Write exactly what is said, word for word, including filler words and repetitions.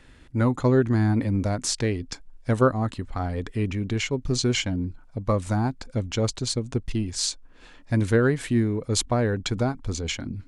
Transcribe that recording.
No colored man in that state ever occupied a judicial position above that of Justice of the Peace, and very few aspired to that position.